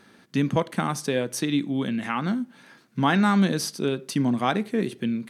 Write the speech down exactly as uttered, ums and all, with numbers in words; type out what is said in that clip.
dem Podcast der C D U in Herne. Mein Name ist äh, Timon Radeke, ich bin